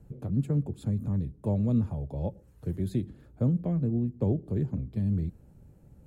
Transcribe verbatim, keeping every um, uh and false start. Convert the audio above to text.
緊張局勢帶嚟降溫效果。佢表示，響巴厘島舉行嘅美